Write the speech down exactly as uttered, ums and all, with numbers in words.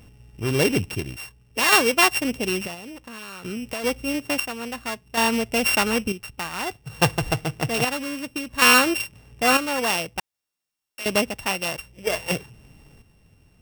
related kitties. Yeah, we brought some kitties in. Um, they're looking for someone to help them with their summer beach spot. They got to lose a few pounds. They're on their way. They're like a target. Yeah.